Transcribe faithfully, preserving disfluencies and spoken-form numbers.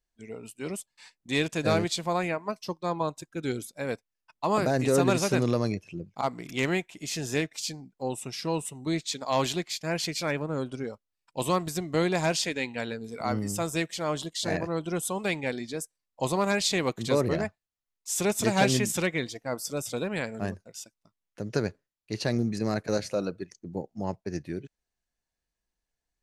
sürdürüyoruz diyoruz. Diğeri tedavi Evet. için falan yapmak çok daha mantıklı diyoruz. Evet. Ama Bence öyle insanlar bir zaten sınırlama getirilebilir. abi yemek için, zevk için olsun, şu olsun, bu için, avcılık için, her şey için hayvanı öldürüyor. O zaman bizim böyle her şeyde engellememiz gerekiyor. Abi Hmm. insan zevk için, avcılık için Evet. hayvanı öldürüyorsa onu da engelleyeceğiz. O zaman her şeye bakacağız Doğru böyle. ya. Sıra sıra her Geçen şey gün sıra gelecek abi. Sıra sıra değil mi yani öyle aynen. bakarsak da? Tabii tabii. Geçen gün bizim arkadaşlarla birlikte bu muhabbet ediyoruz.